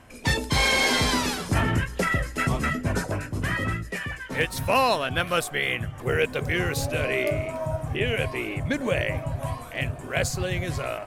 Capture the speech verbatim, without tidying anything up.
It's fall, and that must mean we're at the beer study here at the Midway, and wrestling is up.